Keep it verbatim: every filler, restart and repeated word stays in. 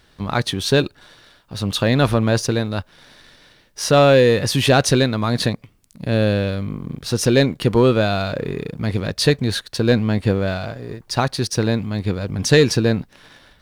som aktiv selv, og som træner for en masse talenter, så øh, jeg synes jeg, at talent er mange ting. Øh, så talent kan både være, øh, man kan være et teknisk talent, man kan være et taktisk talent, man kan være et mentalt talent.